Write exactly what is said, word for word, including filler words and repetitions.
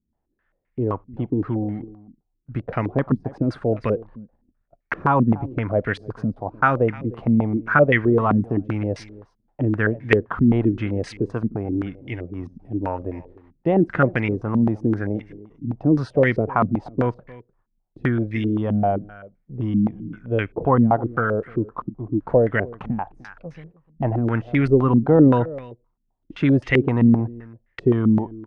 you know, people who become hyper successful, but how they became hyper successful, how they became, how they realized their genius and their their creative genius specifically. And he, you know, he's involved in dance companies and all these things. And he, he tells a story about how he spoke to the uh, the the choreographer who who choreographed Cats, okay. and how when she was a little girl, she was taken in to